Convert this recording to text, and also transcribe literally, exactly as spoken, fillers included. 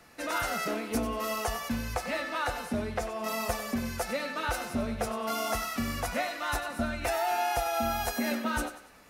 El malo soy yo, el malo soy yo, el malo soy yo, el malo soy yo, el malo.